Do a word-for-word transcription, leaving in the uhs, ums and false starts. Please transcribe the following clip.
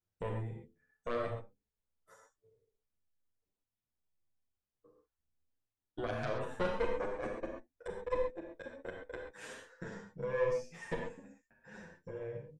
يعني اه لا حول. ماشي.